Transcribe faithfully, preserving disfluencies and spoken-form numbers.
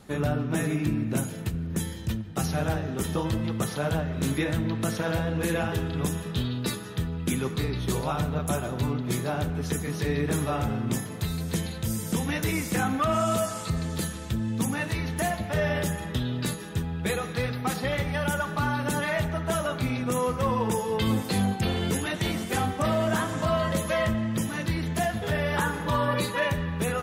L'alma herida, pasará el otoño, pasará el invierno, pasará el verano, y lo que yo haga para olvidarte sé que será en vano. Tú me diste amor, tú me diste fe, pero te fallé y ahora lo pagaré con todo mi dolor. Tú me diste amor, amor y fe, tú me diste fe, amor y fe, pero